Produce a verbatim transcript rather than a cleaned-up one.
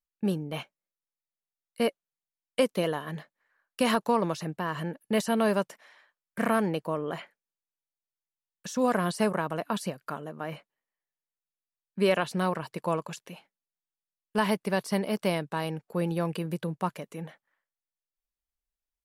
Minne? E- etelään. Kehä kolmosen päähän. Ne sanoivat rannikolle. Suoraan seuraavalle asiakkaalle vai? Vieras naurahti kolkosti. Lähettivät sen eteenpäin kuin jonkin vitun paketin.